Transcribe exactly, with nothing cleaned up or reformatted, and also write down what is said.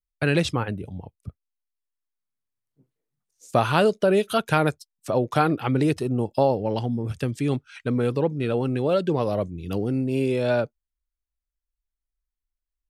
أنا ليش ما عندي أم أب؟ فهذه الطريقة كانت أو كان عملية إنه أوه والله هم مهتم فيهم، لما يضربني لو إني ولد وما ضربني، لو إني